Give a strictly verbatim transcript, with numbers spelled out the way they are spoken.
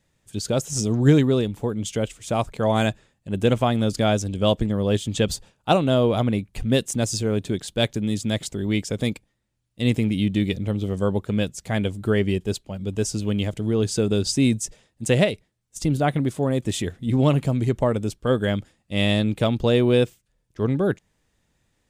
we've discussed, this is a really, really important stretch for South Carolina and identifying those guys and developing the relationships. I don't know how many commits necessarily to expect in these next three weeks. I think anything that you do get in terms of a verbal commit is kind of gravy at this point, but this is when you have to really sow those seeds and say, hey, this team's not going to be four and eight this year. You want to come be a part of this program and come play with Jordan Burch.